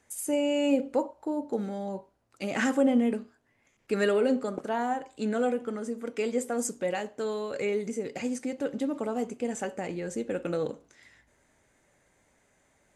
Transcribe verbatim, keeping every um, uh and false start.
Hace poco, como, eh, ah, fue en enero, que me lo vuelvo a encontrar y no lo reconocí porque él ya estaba súper alto. Él dice, ay, es que yo, te- yo me acordaba de ti que eras alta. Y yo, sí, pero cuando